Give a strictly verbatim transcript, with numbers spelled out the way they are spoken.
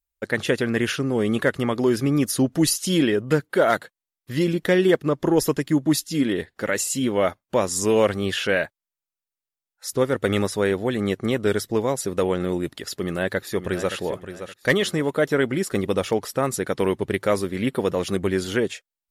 окончательно решено и никак не могло измениться. Упустили! Да как? Великолепно просто-таки упустили! Красиво! Позорнейше! Стовер, помимо своей воли, нет-нет, да и расплывался в довольной улыбке, вспоминая, как все произошло. Как все произошло. Конечно, его катер и близко не подошел к станции, которую по приказу Великого должны были сжечь.